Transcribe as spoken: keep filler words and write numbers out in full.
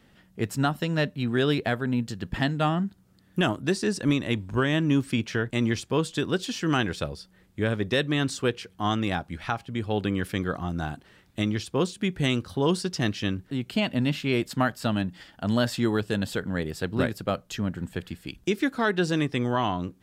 It's nothing that you really ever need to depend on. No, this is, I mean, a brand new feature, and you're supposed to, let's just remind ourselves, you have a dead man switch on the app. You have to be holding your finger on that. And you're supposed to be paying close attention. You can't initiate Smart Summon unless you're within a certain radius. I believe right. It's about two hundred fifty feet. If your card does anything wrong,